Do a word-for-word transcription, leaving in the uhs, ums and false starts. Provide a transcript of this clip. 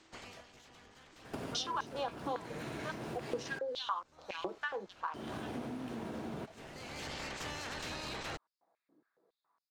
吃完面后，不生要调蛋白。